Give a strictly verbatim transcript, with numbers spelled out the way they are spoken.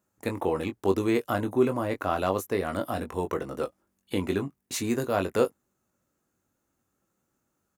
തെക്കൻ കോണിൽ പൊതുവെ അനുകൂലമായ കാലാവസ്ഥയാണ് അനുഭവപ്പെടുന്നത്. എങ്കിലും ശീതകാലത്ത്